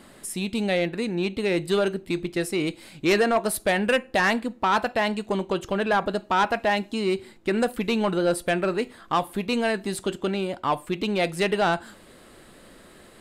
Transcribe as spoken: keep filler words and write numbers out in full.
seating అయ్యేది నీట్గా edge వరకు తీపిచ్చేసి ఏదైనా ఒక స్పెండర్ ట్యాంక్ పాత ట్యాంక్ కొనుక్కొచ్చుకోండి, లేకపోతే పాత ట్యాంక్కి కింద ఫిట్టింగ్ ఉంటుంది కదా స్పెండర్ది, ఆ ఫిట్టింగ్ అనేది తీసుకొచ్చుకొని ఆ ఫిట్టింగ్ ఎగ్జాక్ట్గా